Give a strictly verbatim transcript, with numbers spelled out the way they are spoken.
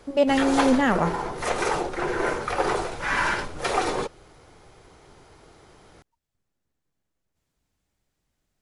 Bên anh như nào à?